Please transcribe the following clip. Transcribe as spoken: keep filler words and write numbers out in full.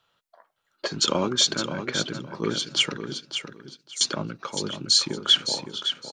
Since Augustana Academy closed its records, Staughton College in Sioux Falls.